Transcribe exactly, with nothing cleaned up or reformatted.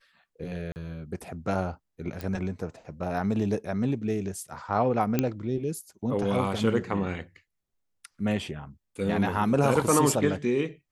آه، بتحبها، الاغاني اللي انت بتحبها. اعمل لي اعمل لي بلاي ليست، هحاول اعمل لك بلاي ليست وانت او حاول تعمل لي هشاركها بلاي ليست. معاك. ماشي يا عم. تمام. يعني انت هعملها عارف انا خصيصا مشكلتي لك. ايه؟